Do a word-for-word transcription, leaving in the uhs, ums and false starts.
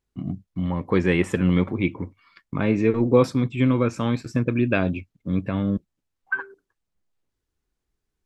um- uma coisa extra no meu currículo. Mas eu gosto muito de inovação e sustentabilidade. Então,